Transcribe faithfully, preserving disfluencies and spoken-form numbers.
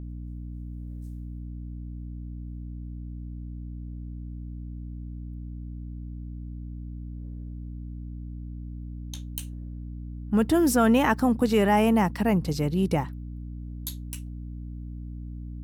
Mutum zaune a kan kujera yana karanta jarida.